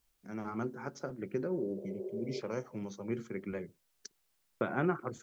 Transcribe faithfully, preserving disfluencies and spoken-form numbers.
انا عملت حادثه قبل كده وبيركبوا لي شرايح ومسامير في رجلي. فانا